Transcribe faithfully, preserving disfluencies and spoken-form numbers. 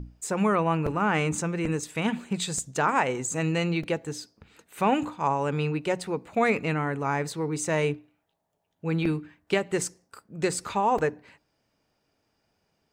somewhere along the line, somebody in this family just dies. And then you get this phone call. I mean, we get to a point in our lives where we say, when you get this this call that